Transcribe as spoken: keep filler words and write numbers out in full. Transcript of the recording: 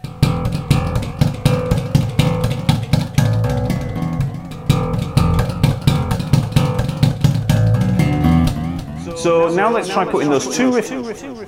So now let's try putting those two riffs